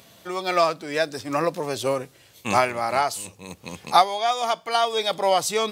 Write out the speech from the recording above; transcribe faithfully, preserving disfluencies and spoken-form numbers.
En los estudiantes, sino en los profesores. Barbarazo. Abogados aplauden aprobación